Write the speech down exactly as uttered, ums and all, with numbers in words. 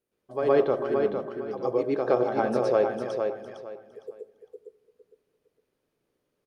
weiter, weiter, aber Wiebke hat keine Zeit.